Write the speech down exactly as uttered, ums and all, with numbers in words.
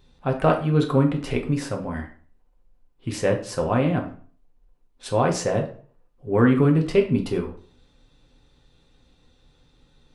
"I thought you was going to take me somewhere." He said, "So I am." So I said, "Where are you going to take me to?"